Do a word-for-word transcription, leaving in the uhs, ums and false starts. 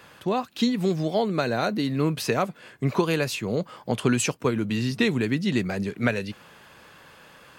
qui vont vous rendre malade et ils observent une corrélation entre le surpoids et l'obésité, vous l'avez dit, les maladies